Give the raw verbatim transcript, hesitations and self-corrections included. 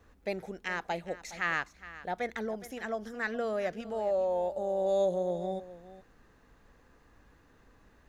เป็นคุณอาไปหกฉากแล้วเป็นอารมณ์ซีนอารมณ์ทั้งนั้นเลยอ่ะพี่โบโอ้โห